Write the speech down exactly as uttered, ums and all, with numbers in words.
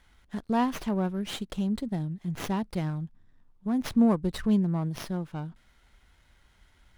At last, however, she came to them and sat down once more between them on the sofa.